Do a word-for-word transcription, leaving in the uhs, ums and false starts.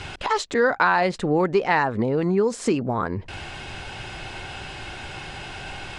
Cast your eyes toward the avenue and you'll see one.